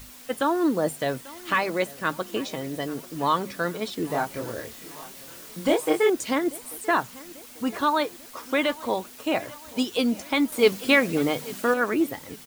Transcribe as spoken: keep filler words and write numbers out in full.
its own list of high-risk complications and long-term issues afterward. This is intense stuff. We call it critical care, the intensive care unit, for a reason.